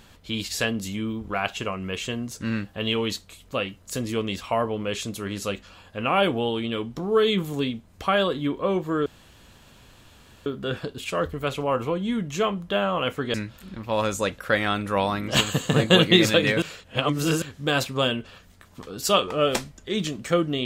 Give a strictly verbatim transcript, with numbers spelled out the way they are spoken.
he sends you, Ratchet, on missions, mm. and he always, like, sends you on these horrible missions where he's like, and I will, you know, bravely pilot you over the shark-infested waters while you jump down. I forget. Mm. With all his, like, crayon drawings of, like, what you're gonna like, do. I'm just master plan. So, uh, Agent Codename